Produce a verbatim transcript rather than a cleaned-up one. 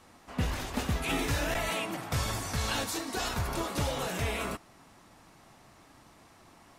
Iedereen uit zijn dak door dolle heen.